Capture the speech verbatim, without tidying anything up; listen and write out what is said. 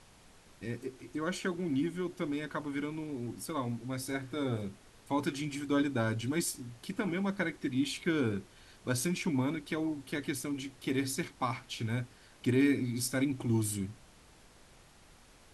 É, é, eu acho que em algum nível também acaba virando, sei lá, um- uma certa falta de individualidade, mas que também é uma característica bastante humana, que é o que é a questão de querer ser parte, né? Querer estar incluso.